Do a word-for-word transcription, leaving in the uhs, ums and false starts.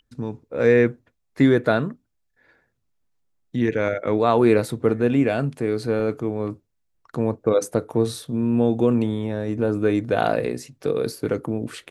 budismo, eh, tibetano y era, wow, y era súper delirante, o sea, como, como toda esta cosmogonía y las deidades y todo esto era como, uff,